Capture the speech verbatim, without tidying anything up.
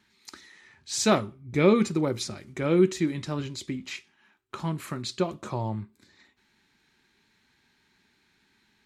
So go to the website, go to intelligent speech conference dot com.